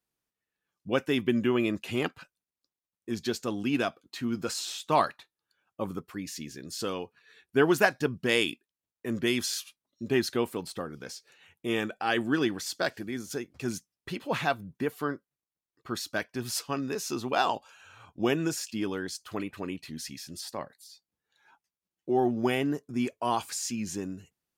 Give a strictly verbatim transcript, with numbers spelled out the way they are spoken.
what they've been doing in camp is just a lead up to the start of the preseason. So there was that debate, and Dave, Dave Schofield started this, and I really respect it. He's like, because people have different perspectives on this as well. When the Steelers twenty twenty-two season starts, or when the off season